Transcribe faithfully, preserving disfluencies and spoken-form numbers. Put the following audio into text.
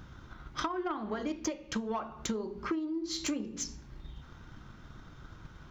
How long will it take to walk to Queen Street?